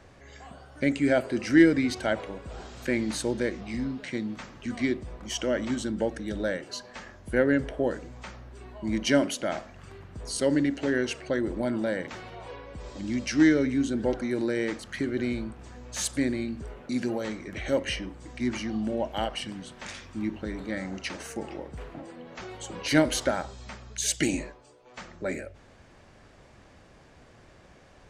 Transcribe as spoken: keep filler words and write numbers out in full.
I think you have to drill these type of things so that you can you get you start using both of your legs. Very important. When you jump stop, so many players play with one leg. When you drill using both of your legs, pivoting, spinning, either way, it helps you. It gives you more options when you play the game with your footwork. So jump stop, spin, layup.